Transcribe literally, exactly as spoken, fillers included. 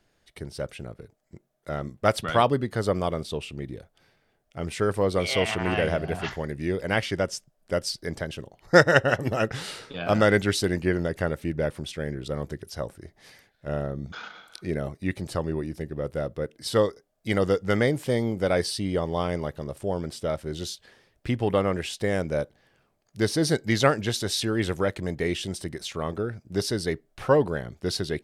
conception of it. Um, that's right. Probably because I'm not on social media. I'm sure if I was on yeah, social media, I'd have yeah. a different point of view. And actually, that's that's intentional. I'm not yeah. I'm not interested in getting that kind of feedback from strangers. I don't think it's healthy. Um, you know, you can tell me what you think about that. But so, you know, the, the main thing that I see online, like on the forum and stuff, is just people don't understand that this isn't, these aren't just a series of recommendations to get stronger. This is a program. This is a